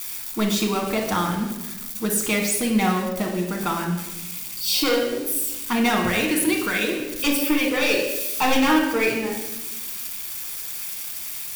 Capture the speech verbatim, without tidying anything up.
When she woke at dawn, would scarcely know that we were gone. Chills. I know, right? Isn't it great? It's pretty great. I mean, not great enough.